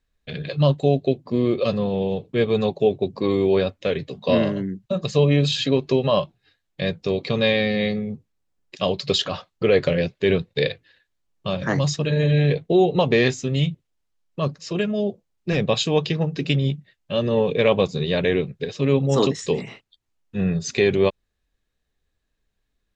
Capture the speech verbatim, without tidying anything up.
えーまあ、広告、あの、ウェブの広告をやったりとか、うん。なんかそういう仕事を、まあ、えっと、去年、あ、一昨年か、ぐらいからやってるんで、はい。はい。まあ、それを、まあ、ベースに、まあ、それもね、場所は基本的に、あの、選ばずにやれるんで、それをもうそうちょっと、ですね。うん、スケール